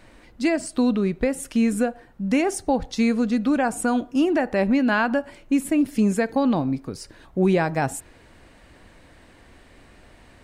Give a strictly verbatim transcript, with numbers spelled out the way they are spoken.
de estudo e pesquisa, desportivo de duração indeterminada e sem fins econômicos. O I H